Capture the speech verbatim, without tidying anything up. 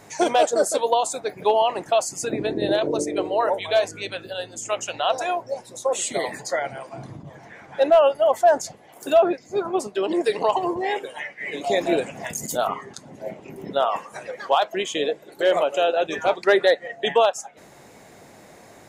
Can you imagine the civil lawsuit that can go on and cost the city of Indianapolis even more if you guys gave it an instruction not to? Shit. And no, no offense, the dog wasn't doing anything wrong, man. You can't do that. No. No. Well, I appreciate it very much. I, I do. Have a great day. Be blessed.